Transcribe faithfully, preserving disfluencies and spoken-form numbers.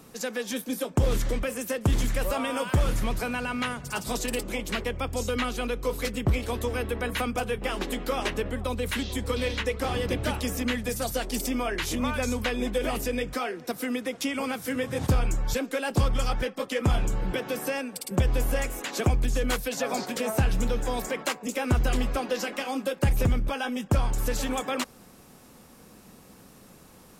J'avais juste mis sur pause, qu'on baisait cette vie jusqu'à sa ménopause. M'entraîne à la main, à trancher des briques. Je m'inquiète pas pour demain, je viens de coffrer dix briques. Entouré de belles femmes, pas de garde du corps. Des bulles dans des flûtes, tu connais le décor. Y'a des putes qui simulent, des sorcières qui s'immolent. Je suis ni de la nouvelle ni de l'ancienne école. T'as fumé des kills, on a fumé des tonnes. J'aime que la drogue le rappelait Pokémon. Une bête de scène, une bête de sexe. J'ai rempli des meufs et j'ai rempli des salles. Je me donne pas en spectacle ni qu'un intermittent. Déjà quarante-deux taxes, c'est même pas la mi-temps. C'est chinois, pas le